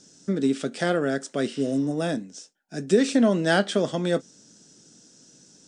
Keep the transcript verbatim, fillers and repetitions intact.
remedy for cataracts by healing the lens. Additional natural homeopathic